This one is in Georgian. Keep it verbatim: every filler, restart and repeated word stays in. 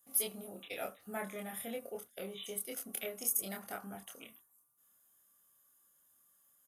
წიგნი უჭირავთ. მარჯვენა ხელი კურთყევის ჟესტით მკერდის წინ აქვთ აღმართული.